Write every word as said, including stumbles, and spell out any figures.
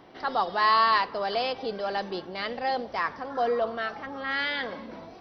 เขาบอกว่าตัวเลขฮินดูอาราบิกนั้นเริ่มจากข้างบนลงมาข้างล่าง